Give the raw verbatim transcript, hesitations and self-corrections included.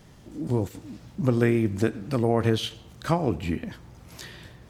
will believe that the Lord has called you.